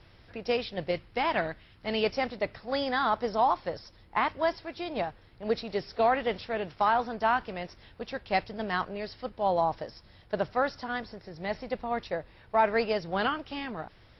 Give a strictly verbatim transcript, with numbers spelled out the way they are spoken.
reputation a bit better than he attempted to clean up his office at West Virginia, in which he discarded and shredded files and documents which are kept in the Mountaineers football office. For the first time since his messy departure, Rodriguez went on camera